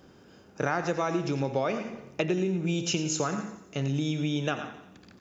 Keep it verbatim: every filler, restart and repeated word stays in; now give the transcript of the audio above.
Rajabali Jumoboy, Adeline Wee Chin Suan and Lee Wee Nam.